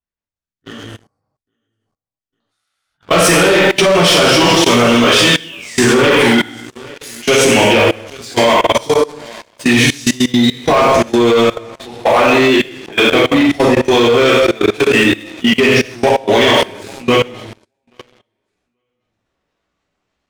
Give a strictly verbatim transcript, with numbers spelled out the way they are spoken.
Bah, c'est vrai, tu vois, moi chaque jour, si on a une machine, c'est vrai que tu vois, c'est moins bien. C'est juste qu'il parle pour, euh, pour parler, euh, d'un coup il prend des power-ups, euh, tu vois, des, il gagne du pouvoir pour rien en fait. Donc,